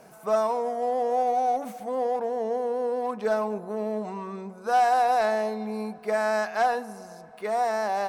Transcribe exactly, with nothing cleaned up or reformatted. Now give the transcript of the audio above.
واحفظوا فروجهم ذلك أزكى